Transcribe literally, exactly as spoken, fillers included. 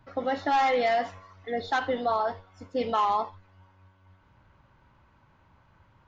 commercial areas and a shopping mall, City Mall.